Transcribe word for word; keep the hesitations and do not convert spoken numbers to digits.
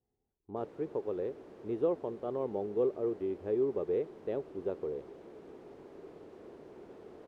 মাতৃসকলে নিজৰ সন্তানৰ মংগল আৰু দীৰ্ঘায়ুৰ বাবে তেওঁক পূজা কৰে।